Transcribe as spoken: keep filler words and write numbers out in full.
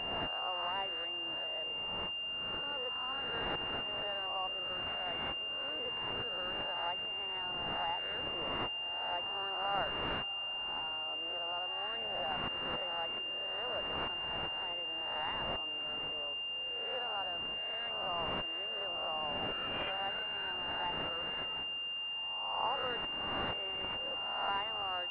a wide range that is one of the common things that are involved in bird strikes. Included shooters that like to hang out on the flat airfield, like going large. Um, you get a lot of morning ducks. They like to drill it, sometimes planted in the grass on the airfield. You get a lot of herring gulls and ring-bill gulls. They like to hang out on the flat surface. All birds, by and large,